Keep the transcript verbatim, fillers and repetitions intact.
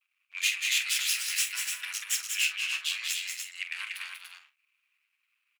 Мужчина еще совсем не старый, казался совершенно молодым и мертвым.